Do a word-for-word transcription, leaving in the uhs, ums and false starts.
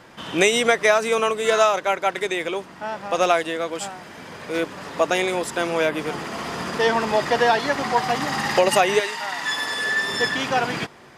नहीं जी मैं कहा सी उन्होंने कि आधार कार्ड कट के देख लो पता लग जाएगा कुछ तो पता ही नहीं उस टाइम होया कि फिर ते हुण मौके ते आई है कोई पुलिस आई है पुलिस आई है जी ते की कार्रवाई